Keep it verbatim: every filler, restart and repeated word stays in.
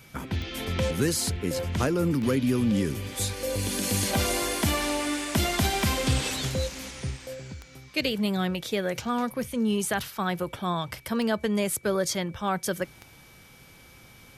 This is Highland Radio News. Good evening, I'm Michaela Clark with the news at five o'clock. Coming up in this bulletin, parts of the